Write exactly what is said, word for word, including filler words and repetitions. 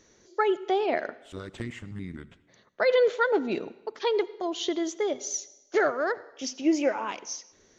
Right there. Citation needed. Right in front of you. What kind of bullshit is this? Grr, just use your eyes.